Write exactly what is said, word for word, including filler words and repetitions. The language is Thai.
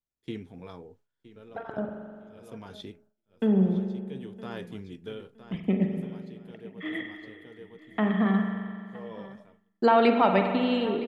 ทีมของเราทีมแล้วเราก็สมาชิกอืม สมาชิกก็อยู่ใต้ทีมลีดเดอร์สมาชิกก็เรียกว่าทีมลีดเดอร์อ่าฮะก็เรารีพอร์ตไปที่